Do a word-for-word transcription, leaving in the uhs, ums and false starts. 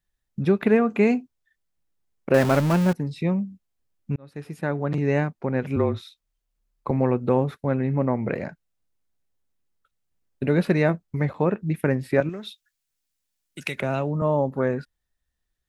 Yo creo que para llamar más la atención, no sé si sea buena idea ponerlos como los dos con el mismo nombre ya. Creo que sería mejor diferenciarlos y que cada uno, pues,